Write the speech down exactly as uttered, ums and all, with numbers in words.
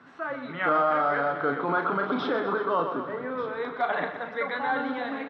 Isso aí. Caraca, como é, como é que enxerga o negócio? Aí o, aí o careca tá pegando a linha, né?